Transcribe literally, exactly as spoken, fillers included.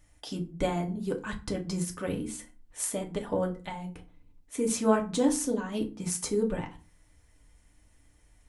"Kid Dan, you utter disgrace," said the old hag, "since you are just like these two brats."